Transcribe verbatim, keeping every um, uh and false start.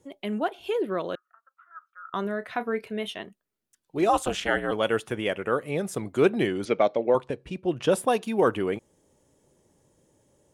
and what his role is as a pastor on the Recovery Commission. We also share your letters to the editor and some good news about the work that people just like you are doing